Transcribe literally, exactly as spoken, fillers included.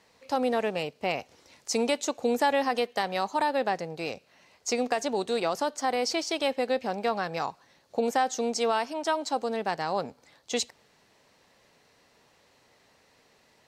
터미널을 매입해 증개축 공사를 하겠다며 허락을 받은 뒤 지금까지 모두 여섯 차례 실시 계획을 변경하며 공사 중지와 행정 처분을 받아온 주식